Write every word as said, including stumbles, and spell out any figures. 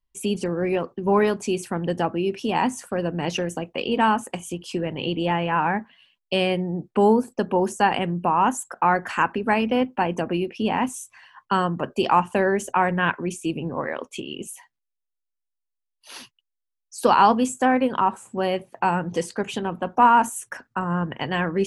receives royal, royalties from the W P S for the measures like the A D A S, S C Q, and A D I R. And both the BOSA and BOSC are copyrighted by W P S, um, but the authors are not receiving royalties. So I'll be starting off with um, description of the BOSC, um, and a re